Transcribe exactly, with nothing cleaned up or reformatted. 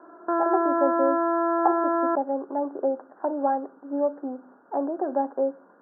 Number sequence is S sixty-seven ninety-eight forty-one zero P and date of birth is